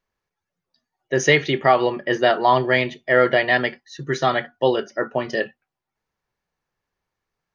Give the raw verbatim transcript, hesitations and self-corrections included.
The safety problem is that long-range, aerodynamic, supersonic bullets are pointed.